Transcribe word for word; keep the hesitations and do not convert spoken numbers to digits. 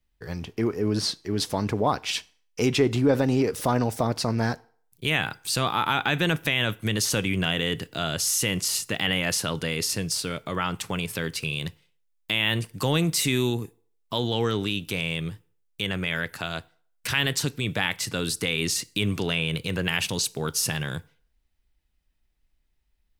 and it it was it was fun to watch. A J, do you have any final thoughts on that? Yeah, so I, I've been a fan of Minnesota United uh, since the N A S L days, since uh, around twenty thirteen. And going to a lower league game in America kind of took me back to those days in Blaine in the National Sports Center.